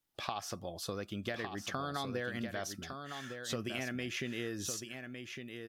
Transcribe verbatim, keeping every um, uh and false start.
possible, so they can get possible. a return on so their investment. Return on their so investment. the animation is so the animation is